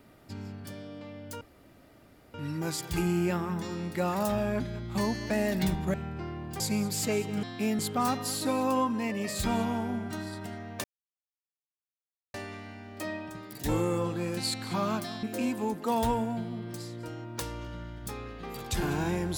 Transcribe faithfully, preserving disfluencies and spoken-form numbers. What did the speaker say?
Must be on guard, hope and pray. Seems Satan in spots so many souls. World is caught in evil goals. Times